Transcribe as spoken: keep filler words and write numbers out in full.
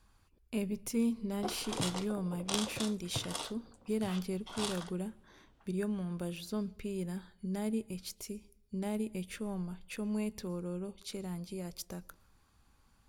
Ebiti narishi ebyoma by'enshonda ishatu by'erangi erikwiragura biri omu mbaju z'omupiira nari ekiti nari ekyoma ky'omwetorooro ky'erangi ya kitaka.